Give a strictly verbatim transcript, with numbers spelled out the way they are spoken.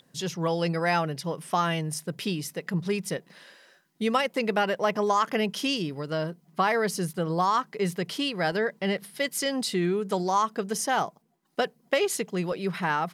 It's just rolling around until it finds the piece that completes it. You might think about it like a lock and a key, where the virus is the lock, is the key rather, and it fits into the lock of the cell. But basically what you have